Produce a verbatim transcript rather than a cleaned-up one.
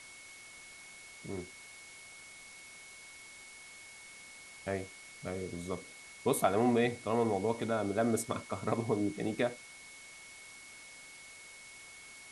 مم. ايوه، ايوه بالظبط. بص على العموم ايه، طالما الموضوع كده ملمس مع الكهرباء والميكانيكا.